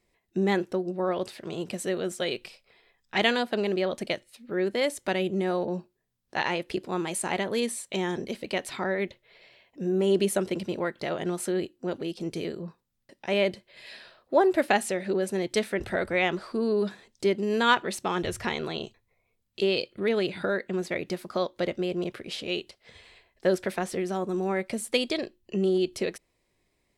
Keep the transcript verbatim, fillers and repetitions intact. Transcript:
meant the world for me, because it was like, I don't know if I'm going to be able to get through this, but I know that I have people on my side at least. And if it gets hard, maybe something can be worked out and we'll see what we can do. I had one professor who was in a different program who did not respond as kindly. It really hurt and was very difficult, but it made me appreciate those professors all the more because they didn't need to. Ex-